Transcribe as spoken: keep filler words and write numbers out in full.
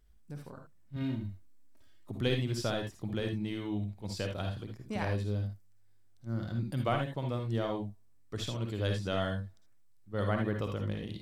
daarvoor. Hmm. Compleet nieuwe site, compleet nieuw concept eigenlijk. Ja. Reizen. Uh, en, en wanneer kwam dan jouw persoonlijke reis daar? Wanneer werd dat ermee